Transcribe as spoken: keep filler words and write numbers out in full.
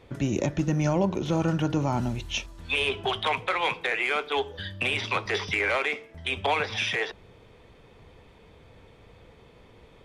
bi epidemiolog Zoran Radovanović. Mi u tom prvom periodu nismo testirali i bolest šest